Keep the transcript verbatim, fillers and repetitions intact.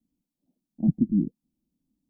After the